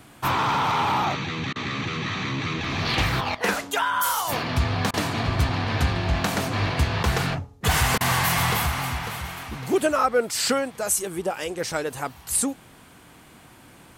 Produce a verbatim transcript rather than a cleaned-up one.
Guten Abend, schön, dass ihr wieder eingeschaltet habt zu